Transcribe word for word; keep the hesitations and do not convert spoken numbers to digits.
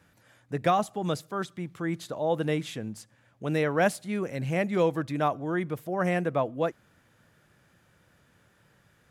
The gospel must first be preached to all the nations. When they arrest you and hand you over, do not worry beforehand about what